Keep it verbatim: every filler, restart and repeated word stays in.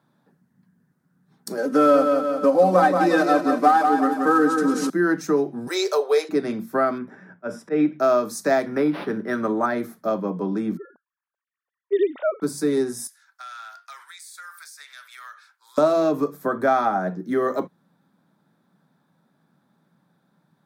The, the whole idea of revival refers to a spiritual reawakening from a state of stagnation in the life of a believer. It encompasses uh, a resurfacing of your love for God, your